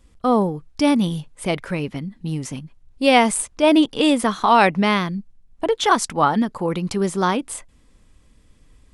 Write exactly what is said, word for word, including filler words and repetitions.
"Oh, Denny," said Craven, musing. "Yes, Denny is a hard man, but a just one according to his lights."